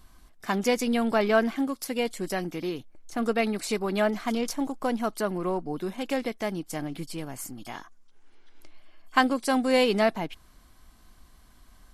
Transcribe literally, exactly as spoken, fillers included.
강제징용 관련 한국 측의 주장들이 천구백육십오 년 한일 청구권 협정으로 모두 해결됐다는 입장을 유지해왔습니다. 한국 정부의 이날 발표